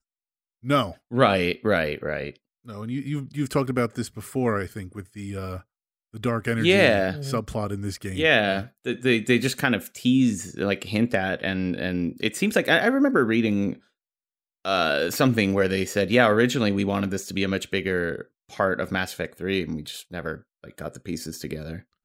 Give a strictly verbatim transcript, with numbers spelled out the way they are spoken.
No. Right, right, right. No, and you, you've you've talked about this before, I think, with the uh, the dark energy yeah. subplot in this game. Yeah, yeah. They they just kind of tease, like hint at, and and it seems like I, I remember reading uh, something where they said, yeah, originally we wanted this to be a much bigger part of Mass Effect three, and we just never like got the pieces together.